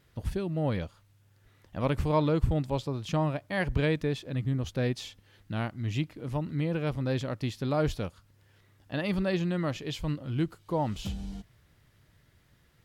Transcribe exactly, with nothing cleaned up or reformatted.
nog veel mooier. En wat ik vooral leuk vond was dat het genre erg breed is en ik nu nog steeds naar muziek van meerdere van deze artiesten luister. En een van deze nummers is van Luke Combs.